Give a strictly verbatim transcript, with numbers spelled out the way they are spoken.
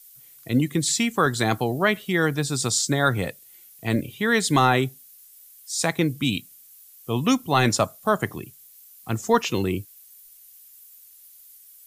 And you can see, for example, right here, this is a snare hit. And here is my second beat. The loop lines up perfectly. Unfortunately,